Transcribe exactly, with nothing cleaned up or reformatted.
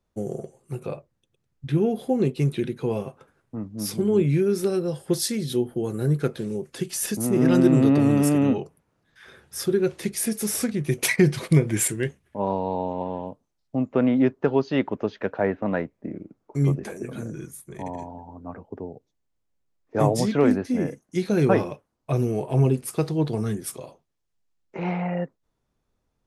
もうなんか、両方の意見というよりかは、うん、うん、そのうん、ユーザーが欲しい情報は何かというのを適う切に選んでるんだと思うんですけん。うーん。ど、それが適切すぎてっていうところなんですよね。ああ、本当に言ってほしいことしか返さないっていうことでみたいすよね。な感じですあね。あ、なるほど。いや、え、面白いですね。ジーピーティー 以外はい。は、あの、あまり使ったことがないんですか？えーっ